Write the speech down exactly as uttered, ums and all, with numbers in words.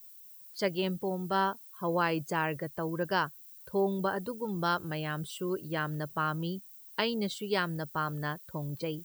ꯆꯒꯦꯝꯄꯣꯝꯕ, ꯍꯋꯥꯏꯖꯥꯔꯒ ꯇꯧꯔꯒ ꯊꯣꯡꯕ ꯑꯗꯨꯒꯨꯝꯕ ꯃꯌꯥꯝꯁꯨ ꯌꯥꯝꯅ ꯄꯥꯝꯃꯤ, ꯑꯩꯅꯁꯨ ꯌꯥꯝꯅ ꯄꯥꯝꯅ ꯊꯣꯡꯖꯩ꯫